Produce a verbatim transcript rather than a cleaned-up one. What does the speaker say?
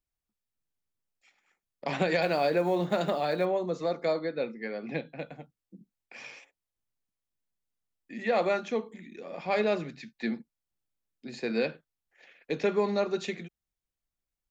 Yani ailem ol ailem olmasalar kavga ederdik herhalde. Ya ben çok haylaz bir tiptim lisede. E tabii onlar da çeki